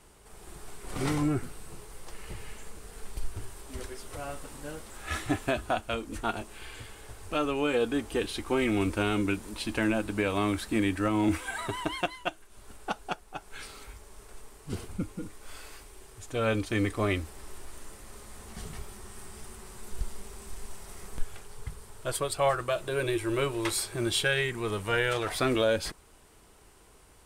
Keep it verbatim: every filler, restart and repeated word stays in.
Mm. You gonna be surprised if it does? I hope not. By the way, I did catch the queen one time, but she turned out to be a long, skinny drone. Still hadn't seen the queen. That's what's hard about doing these removals in the shade with a veil or sunglasses.